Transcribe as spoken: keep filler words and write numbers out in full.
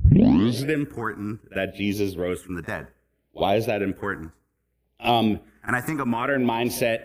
Why is it important that Jesus rose from the dead? Why is that important? Um, and I think a modern mindset